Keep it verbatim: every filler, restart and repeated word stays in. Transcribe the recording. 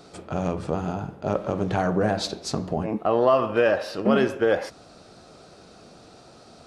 of, uh, of entire rest at some point. I love this. What is this?